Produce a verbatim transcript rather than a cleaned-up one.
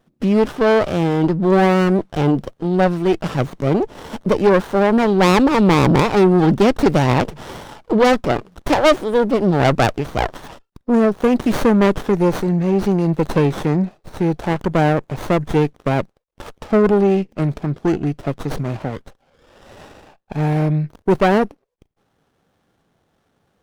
beautiful and warm and lovely husband, that you're a former llama mama, and we'll get to that. Welcome. Tell us a little bit more about yourself. Well, thank you so much for this amazing invitation to talk about a subject that totally and completely touches my heart. Um, without